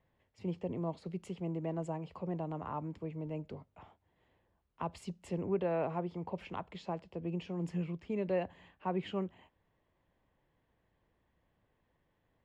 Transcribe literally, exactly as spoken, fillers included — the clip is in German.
Das finde ich dann immer auch so witzig, wenn die Männer sagen, ich komme dann am Abend, wo ich mir denke, du, ab siebzehn Uhr, da habe ich im Kopf schon abgeschaltet, da beginnt schon unsere Routine, da habe ich schon